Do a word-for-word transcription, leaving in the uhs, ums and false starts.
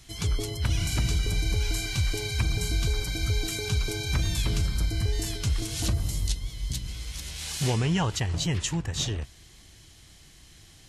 我们要展现出的是